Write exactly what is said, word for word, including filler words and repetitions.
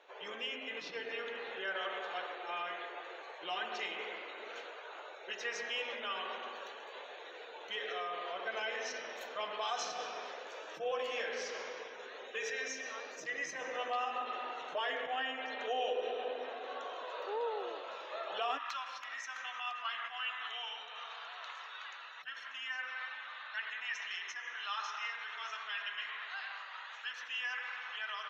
unique initiative we are uh, launching, which has been uh, uh, organized from past four years. This is Siri Saprama five point oh. Launch of Siri Saprama five point oh, fifth year continuously, except last year because of pandemic. Fifth year we are